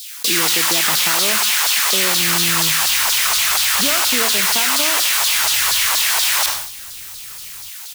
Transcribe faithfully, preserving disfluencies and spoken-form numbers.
lo que te ha pasado. Eh, yo sigo pensando